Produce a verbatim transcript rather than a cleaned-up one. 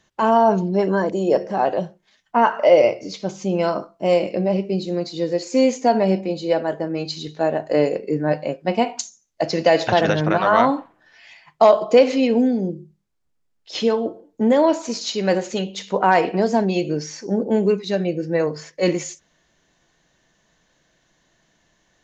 Ave Maria, cara. Ah, é, tipo assim, ó, é, eu me arrependi muito de exorcista, me arrependi amargamente de para, é, é, como é que é? Atividade Atividade paranormal. paranormal. Ó, teve um que eu não assisti, mas assim, tipo, ai, meus amigos, um, um grupo de amigos meus, eles